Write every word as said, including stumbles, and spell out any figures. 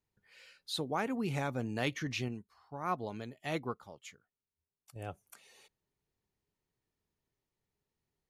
So why do we have a nitrogen problem in agriculture? Yeah.